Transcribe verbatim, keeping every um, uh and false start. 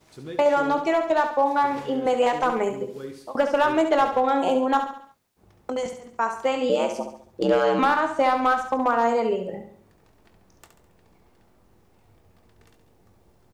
Pero no quiero que la pongan inmediatamente, porque solamente la pongan en una donde esté el pastel y eso, y lo demás sea más como al aire libre.